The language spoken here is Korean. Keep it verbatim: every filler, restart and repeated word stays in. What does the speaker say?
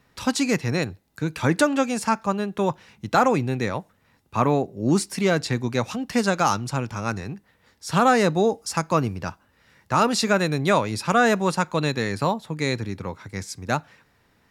터지게 되는 그 결정적인 사건은 또 따로 있는데요. 바로 오스트리아 제국의 황태자가 암살을 당하는 사라예보 사건입니다. 다음 시간에는요, 이 사라예보 사건에 대해서 소개해 드리도록 하겠습니다.